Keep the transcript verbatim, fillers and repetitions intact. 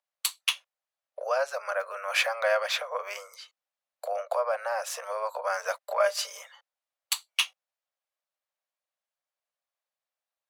waaza Marago noshangayo abashaho baingi kwonka abanaasi nibo bakubanza kukwakira.